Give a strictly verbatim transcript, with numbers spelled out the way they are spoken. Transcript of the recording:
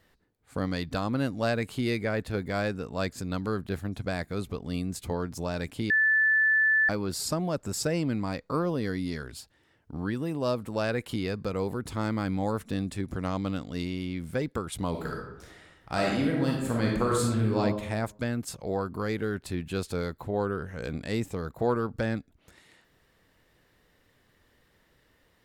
From a dominant Latakia guy to a guy that likes a number of different tobaccos but leans towards Latakia. I was somewhat the same in my earlier years. Really loved Latakia, but over time I morphed into predominantly vapor smoker. I even went from a person who liked half bents or greater to just a quarter, an eighth or a quarter bent.